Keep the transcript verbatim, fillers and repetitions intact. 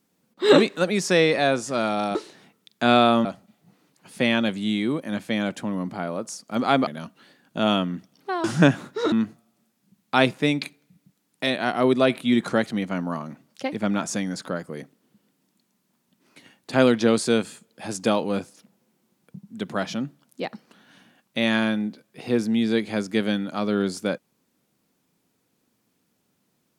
let me let me say as uh, um, a fan of you and a fan of twenty-one Pilots, I'm, I'm right now. Um, oh. I think, and I would like you to correct me if I'm wrong, okay. if I'm not saying this correctly. Tyler Joseph has dealt with depression. Yeah. And his music has given others that